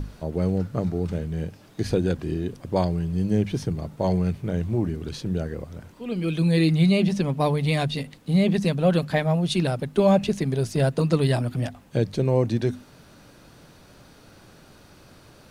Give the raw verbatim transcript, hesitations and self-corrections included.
ဝိုင်းဝန်းပံ့ပိုးနိုင်တဲ့ကိစ္စရပ်တွေအပါအဝင်ငြိမ်းချမ်းဖြစ်စဉ်မှာပါဝင်နိုင်မှုတွေကိုလည်းရှင်းပြခဲ့ပါတယ်ခုလိုမျိုးလူငယ်တွေငြိမ်းချမ်းဖြစ်စဉ်မှာပါဝင်ခြင်းအဖြစ်ငြိမ်းချမ်းဖြစ်စဉ်ဘယ်လောက်တောင်ခိုင်မာမှုရှိလာပဲတွန်းအားဖြစ်စဉ်ပြီးလို့ဆရာသုံးသပ်လို့ရမလားခင်ဗျအဲကျွန်တော်ဒီ